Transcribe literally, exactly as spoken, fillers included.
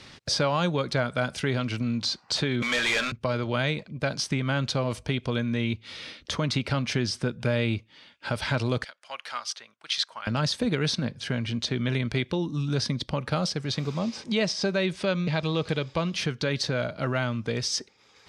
So I worked out that three hundred two million, by the way. That's the amount of people in the twenty countries that they have had a look at podcasting, which is quite a nice figure, isn't it? three hundred two million people listening to podcasts every single month. Yes, so they've um, had a look at a bunch of data around this.